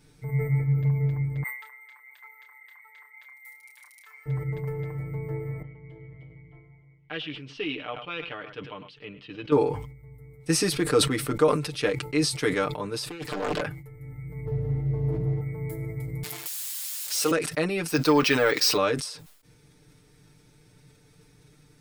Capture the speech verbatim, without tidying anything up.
As you can see, our player character bumps into the door. This is because we've forgotten to check is trigger on the sphere collider. Select any of the door generic slides,